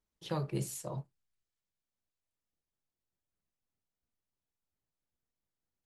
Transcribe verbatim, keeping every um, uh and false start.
기억이 있어.